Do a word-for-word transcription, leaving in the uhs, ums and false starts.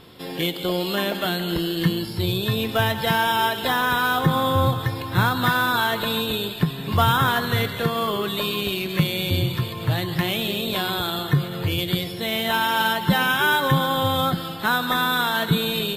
कि तुम बंसी बजा जाओ हमारी बाल टोली में, कन्हैया फिर से आ जाओ हमारी